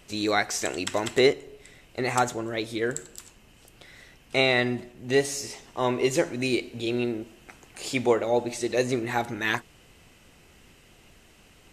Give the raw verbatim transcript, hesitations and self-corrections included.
you accidentally bump it, and it has one right here. And this um, isn't really a gaming keyboard at all because it doesn't even have Mac